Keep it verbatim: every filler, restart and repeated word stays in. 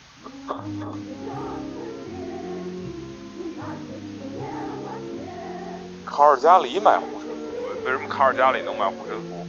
卡尔加里买护身符，为什么卡尔加里能买护身符？